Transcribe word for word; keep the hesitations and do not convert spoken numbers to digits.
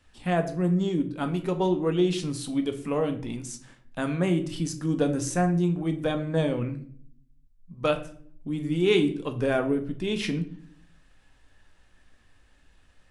had renewed amicable relations with the Florentines and made his good understanding with them known. But with the aid of their reputation,